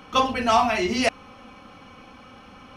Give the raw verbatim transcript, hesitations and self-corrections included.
ก็มึงเป็นน้องไงไอ้เหี้ย